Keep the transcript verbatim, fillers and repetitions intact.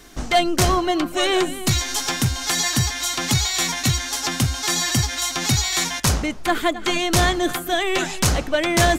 دنقوم نفز بالتحدي ما نخسر، أكبر راس